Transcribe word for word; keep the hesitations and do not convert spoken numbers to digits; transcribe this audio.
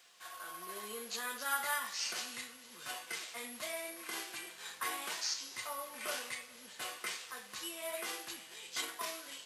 A million times I've asked you, and then I asked you over again. You only